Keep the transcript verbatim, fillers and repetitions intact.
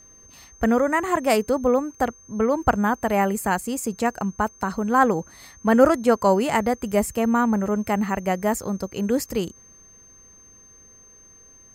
Penurunan harga itu belum ter, belum pernah terrealisasi sejak empat tahun lalu. Menurut Jokowi, ada tiga skema menurunkan harga gas untuk industri.